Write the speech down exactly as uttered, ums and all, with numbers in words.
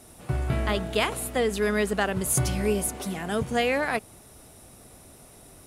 I guess those rumors about a mysterious piano player are...